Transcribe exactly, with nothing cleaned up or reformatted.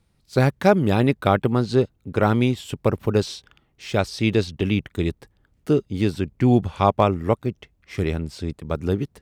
ژٕ ہیٚککھا میانہِ کارٹہٕ مَنٛز گرٛامی سوٗپر فوٗڈس چیا سیٖڈس ڈِلیٖٹ کٔرِتھ تہٕ یہِ زٕ ٹیوٗب ہاپا لۄکٕٹۍ شُرۍ ہَن سۭتۍ بدلٲوِتھ؟